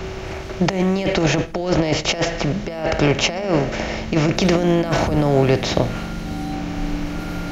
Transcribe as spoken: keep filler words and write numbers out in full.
Да нет, уже поздно, я сейчас тебя отключаю и выкидываю нахуй на улицу.